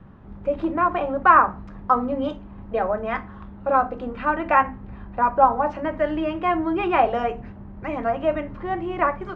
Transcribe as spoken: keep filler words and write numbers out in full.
แกคิดมากไปเองหรือเปล่าเอาอย่างนี้เดี๋ยววันนี้เราไปกินข้าวด้วยกันรับรองว่าฉันจะเลี้ยงแกมื้อใหญ่ๆเลยในฐานะที่แกเป็นเพื่อนที่รักที่สุด